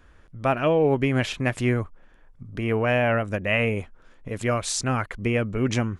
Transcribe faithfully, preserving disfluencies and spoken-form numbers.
But oh, Beamish nephew, beware of the day. If your snark be a boojum,